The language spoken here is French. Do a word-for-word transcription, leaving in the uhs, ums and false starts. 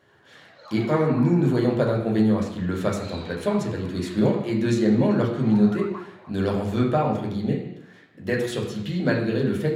Et un, nous ne voyons pas d'inconvénient à ce qu'ils le fassent en tant que plateforme, c'est pas du tout excluant. Et deuxièmement, leur communauté ne leur en veut pas, entre guillemets, d'être sur Tipeee malgré le fait